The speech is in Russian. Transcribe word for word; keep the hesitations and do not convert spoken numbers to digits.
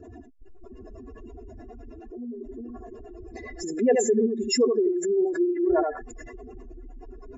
Сбер, салют, ты чертовый безмозглый дурак.